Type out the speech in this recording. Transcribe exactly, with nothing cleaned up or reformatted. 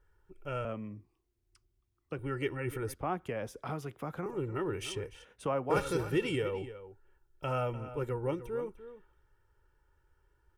um, like we were getting ready for this podcast, I was like, fuck, I don't really remember this shit. So I watched the video, um, like a run through.